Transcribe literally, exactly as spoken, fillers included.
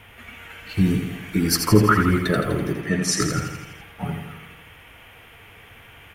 He is co-creator of the penicillin oil.